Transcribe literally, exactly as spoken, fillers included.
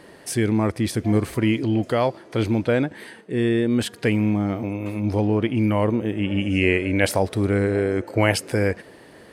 ser uma artista, como eu referi, local, transmontana, mas que tem uma, um valor enorme e, e, e nesta altura, com esta